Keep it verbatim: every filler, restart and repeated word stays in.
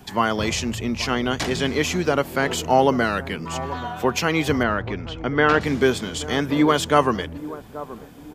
Violations in China is an issue that affects all Americans. For Chinese Americans, American business, and the U S government,